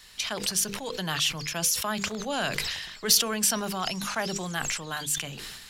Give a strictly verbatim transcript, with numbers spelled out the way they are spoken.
help to support the National Trust's vital work, restoring some of our incredible natural landscape.